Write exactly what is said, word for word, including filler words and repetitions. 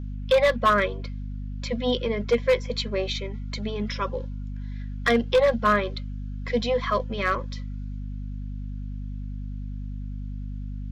In a bind, to be in a different situation, to be in trouble. I'm in a bind. Could you help me out?